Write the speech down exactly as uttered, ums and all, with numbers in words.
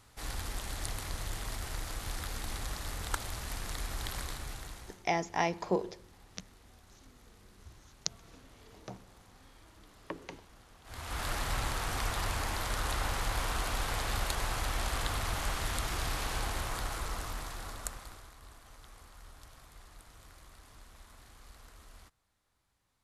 as I could.